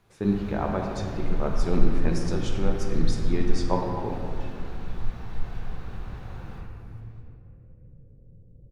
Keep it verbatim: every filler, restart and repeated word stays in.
Aufwendig gearbeitete Dekoration im Fenstersturz im Stil des Rokoko.